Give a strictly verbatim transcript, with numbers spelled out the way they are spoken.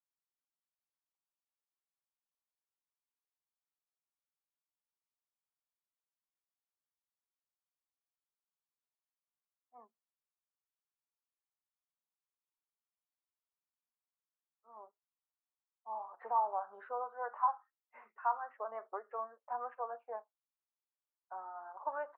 嗯。嗯。哦，知道了，你说的就是他他们说那不是中他们说的是呃，会不会